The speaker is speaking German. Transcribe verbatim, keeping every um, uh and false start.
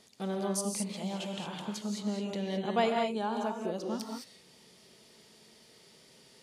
Und ansonsten könnte ich eigentlich auch schon wieder achtundzwanzig neue Lieder nennen. Aber ja, ja, sag du erstmal.